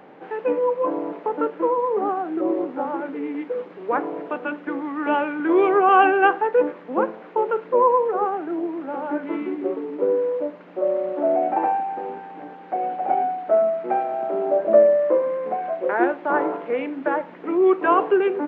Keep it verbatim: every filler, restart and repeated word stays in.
What for the tooraloo, lad? What for the tooraloo, as I came back through Dublin